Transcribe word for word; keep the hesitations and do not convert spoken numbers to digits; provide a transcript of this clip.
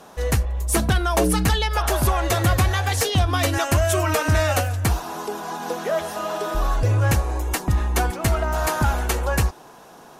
Satana usakalema kuzonda na bana bashie maine kuchula ne.